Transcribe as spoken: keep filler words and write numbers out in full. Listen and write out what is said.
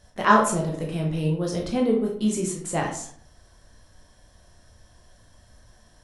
The outset of the campaign was attended with easy success.